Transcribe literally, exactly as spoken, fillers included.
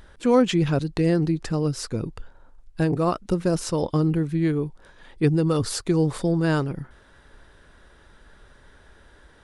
Georgie had a dandy telescope and got the vessel under view in the most skillful manner.